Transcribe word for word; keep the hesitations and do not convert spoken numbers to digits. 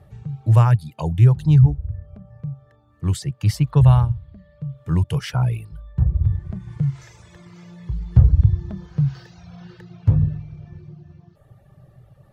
Uvádí audioknihu Lucy Kysiková, Plutošain.